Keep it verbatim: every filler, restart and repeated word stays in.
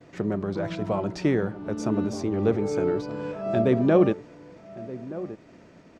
members actually volunteer at some of the senior living centers, and they've noted, and they've noted